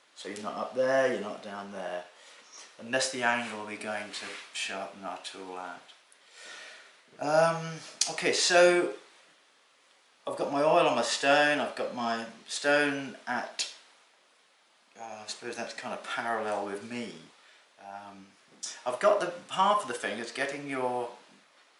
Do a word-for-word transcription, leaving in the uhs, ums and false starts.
So you're not up there, you're not down there. And that's the angle we're going to sharpen our tool at. Um, okay, so I've got my oil on my stone, I've got my stone at, uh, I suppose that's kind of parallel with me. Um, I've got the half of the thing is getting your